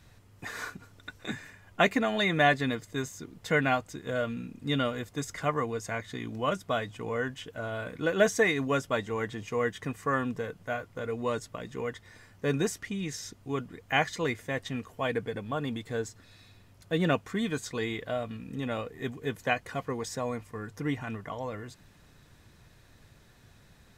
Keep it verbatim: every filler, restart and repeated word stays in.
I can only imagine if this turned out, to, um, you know, if this cover was actually was by George. Uh, let, let's say it was by George, and George confirmed that, that, that it was by George. Then this piece would actually fetch in quite a bit of money because, uh, you know, previously, um, you know, if, if that cover was selling for three hundred dollars,